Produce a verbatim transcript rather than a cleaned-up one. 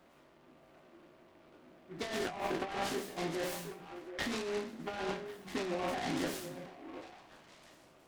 Then all the boxes and just clean, run clean water and just